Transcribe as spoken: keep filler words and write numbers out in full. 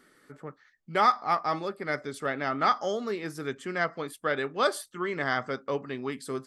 Not, I'm looking at this right now. Not only is it a two and a half point spread, it was three and a half at opening week, so it's